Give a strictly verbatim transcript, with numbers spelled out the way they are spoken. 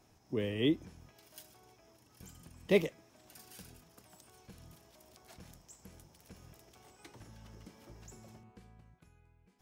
Wait. Take it.